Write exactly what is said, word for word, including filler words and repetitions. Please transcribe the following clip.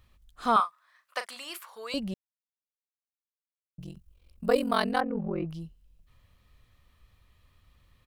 ਹਾਂ ਤਕਲੀਫ਼ ਹੋਏਗੀ ਬੇਈਮਾਨਾਂ ਨੂੰ ਹੋਏਗੀ।